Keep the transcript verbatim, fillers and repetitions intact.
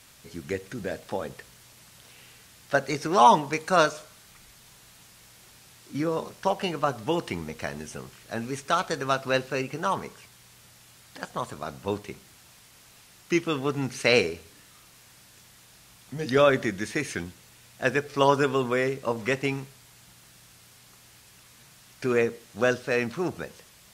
You get to that point. But it's wrong because you're talking about voting mechanisms, and we started about welfare economics. That's not about voting. People wouldn't say majority decision as a plausible way of getting to a welfare improvement.